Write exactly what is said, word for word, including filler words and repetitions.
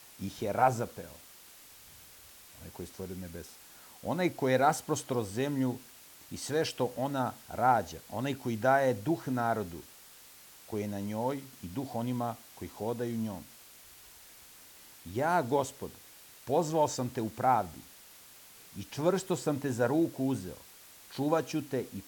ih je razapeo. Onaj koji je stvorio nebesa. Onaj koji je rasprostro zemlju i sve što ona rađa. Onaj koji daje duh narodu, koji je na njoj i duh onima koji hodaju njom. Ja, Gospod, pozvao sam te u pravdi i čvrsto sam te za ruku uzeo. Čuvat ću te i